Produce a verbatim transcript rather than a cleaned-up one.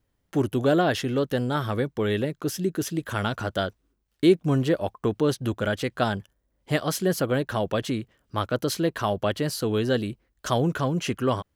पुर्तुगाला आशिल्लों तेन्ना हांवें पळयलें कसलीं कसलीं खाणां खातात, एक म्हणजे ऑक्टोपस दुकराचे कान, हें असलें सगळें खावपाची, म्हाका तसलें खावपाचें संवय जाली, खावून खावून शिकलों हांव.